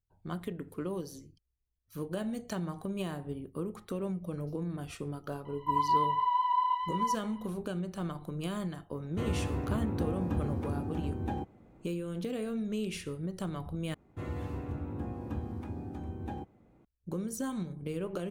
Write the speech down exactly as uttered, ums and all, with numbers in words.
marked close vuga mita makumi abiri orikutora omukono gwo mu mashoma ga burigwizoba gumizamu kuvuga mita makumi ana omu misho kandi tora omukono gwa buryo yeyongereyo mu misho mita makumi ana gumizamu rero